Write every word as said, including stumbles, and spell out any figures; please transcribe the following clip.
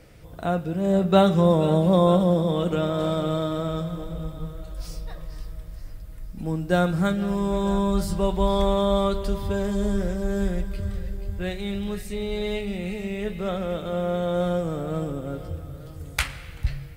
ابر بهارم موندم هنوز بابا تو فکر این مصیبت